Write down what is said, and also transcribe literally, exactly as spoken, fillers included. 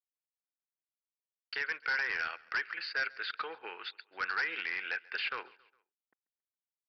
Kevin Pereira briefly served as co-host when Ray Lee left the show.